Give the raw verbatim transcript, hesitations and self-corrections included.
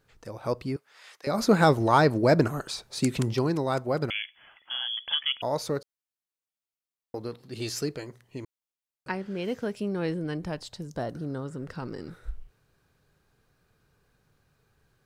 They'll help you. They also have live webinars, so you can join the live webinar. All sorts. Of... He's sleeping. He... I've made a clicking noise and then touched his bed. He knows I'm coming.